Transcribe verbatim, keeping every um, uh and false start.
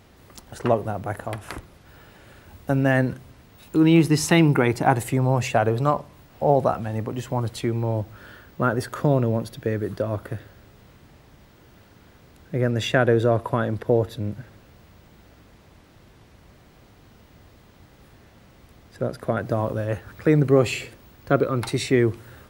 Let's lock that back off. And then we're going to use this same grey to add a few more shadows, not all that many, but just one or two more. Like this corner wants to be a bit darker. Again, the shadows are quite important. So that's quite dark there. Clean the brush, dab it on tissue,